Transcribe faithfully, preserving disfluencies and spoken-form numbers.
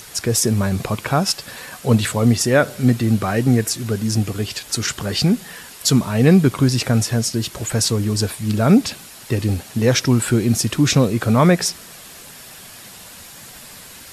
als Gäste in meinem Podcast. Und ich freue mich sehr, mit den beiden jetzt über diesen Bericht zu sprechen. Zum einen begrüße ich ganz herzlich Professor Josef Wieland, der den Lehrstuhl für Institutional Economics